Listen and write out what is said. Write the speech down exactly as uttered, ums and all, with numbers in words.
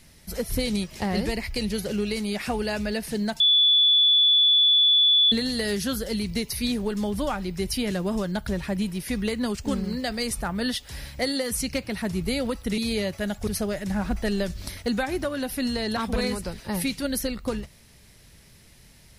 الثاني البارح كان الجزء الأولاني حول ملف النقل للجزء اللي بديت فيه والموضوع اللي بديت فيه وهو النقل الحديدي في بلادنا وشكون منا ما يستعملش السكك الحديدية والتري تنقل سواء حتى البعيدة ولا في الأحواز في تونس الكل.